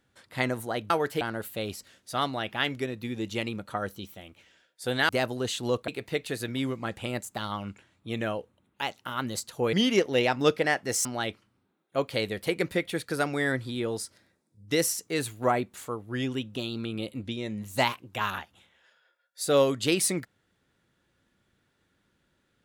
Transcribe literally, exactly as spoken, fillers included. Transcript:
kind of like, now we're taking on her face. So I'm like, I'm going to do the Jenny McCarthy thing. So now devilish look, taking pictures of me with my pants down, you know, at, on this toy. Immediately, I'm looking at this. I'm like, okay, they're taking pictures because I'm wearing heels. This is ripe for really gaming it and being that guy. So Jason